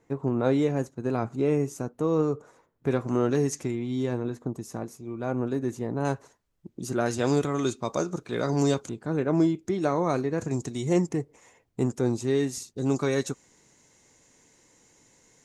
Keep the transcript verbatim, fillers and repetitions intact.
con una vieja después de la fiesta, todo, pero como no les escribía, no les contestaba el celular, no les decía nada, y se la hacía muy raro a los papás porque él era muy aplicado, era muy pila, o él era re inteligente, entonces él nunca había hecho